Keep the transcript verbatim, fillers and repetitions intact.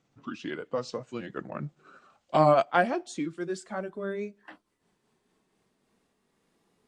appreciate it. That's definitely a good one. Uh, I had two for this category.